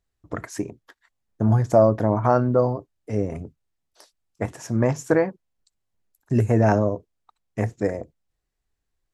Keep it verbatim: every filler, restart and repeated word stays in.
porque sí, hemos estado trabajando en este semestre. Les he dado este,